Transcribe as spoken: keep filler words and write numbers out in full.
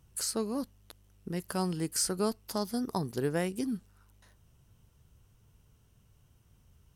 så godt. Vi kan like så godt ta den andre veien.